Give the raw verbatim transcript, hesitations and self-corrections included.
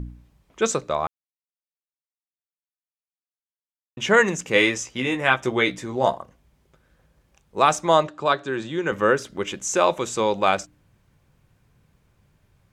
Just a thought. In Chernon's case, he didn't have to wait too long. Last month, Collector's Universe, which itself was sold last